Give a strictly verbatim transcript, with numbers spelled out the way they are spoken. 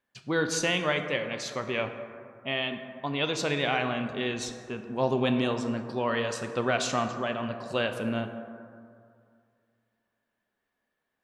we're staying right there next to Scorpio. And on the other side of the island is the, all the windmills and the glorious, like the restaurants right on the cliff and the